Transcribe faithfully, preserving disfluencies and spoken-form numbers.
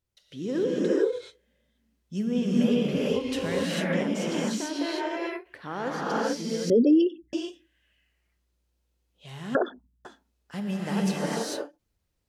Dispute? You mean make people turn against each other? Cause disunity? Yeah? I mean, that's what